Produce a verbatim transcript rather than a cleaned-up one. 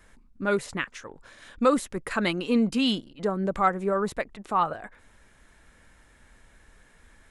Most natural, most becoming indeed on the part of your respected father.